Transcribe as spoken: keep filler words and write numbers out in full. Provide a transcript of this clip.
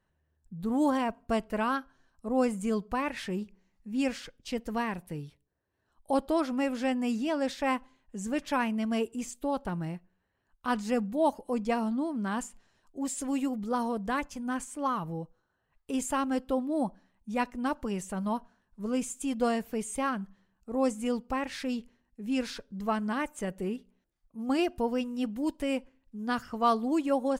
Друге Петра, розділ перший, вірш четвертий. Отож ми вже не є лише звичайними істотами, адже Бог одягнув нас у свою благодать на славу. І саме тому, як написано в листі до Ефесян, розділ перший, вірш дванадцятий, ми повинні бути на хвалу Його